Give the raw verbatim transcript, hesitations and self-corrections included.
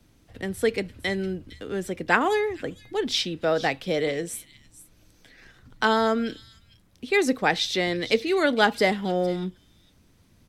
And it's like a, and it was like a dollar. Like, what a cheapo that kid is. Um, here's a question: if you were left at home